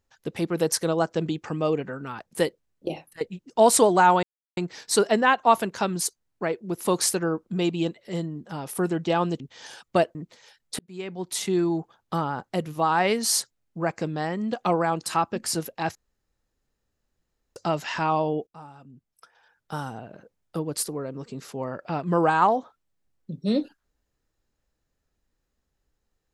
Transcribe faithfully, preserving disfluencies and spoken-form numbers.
the paper that's going to let them be promoted or not. That, yeah. that also allowing, so, and that often comes right with folks that are maybe in, in uh, further down the, but to be able to uh, advise, recommend around topics of ethics, of how, um, uh, oh, what's the word I'm looking for? Uh, morale. Mm-hmm.